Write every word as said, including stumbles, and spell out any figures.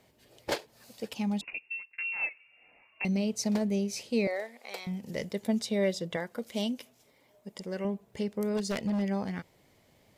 Hope the camera's... I made some of these here, and the difference here is a darker pink with the little paper rosette in the middle, and